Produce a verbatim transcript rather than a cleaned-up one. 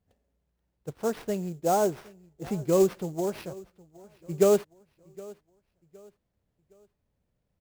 the first thing he does is he goes to worship. He goes, he goes, he goes.